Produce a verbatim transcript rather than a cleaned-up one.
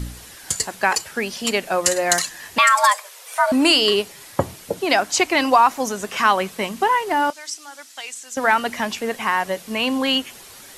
I've got preheated over there. Now look, for me, you know, chicken and waffles is a Cali thing, but I know there's some other places around the country that have it, namely